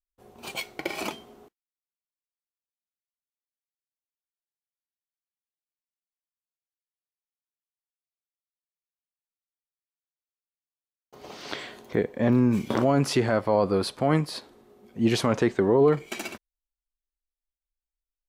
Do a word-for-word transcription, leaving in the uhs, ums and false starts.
Okay, and once you have all those points, you just want to take the roller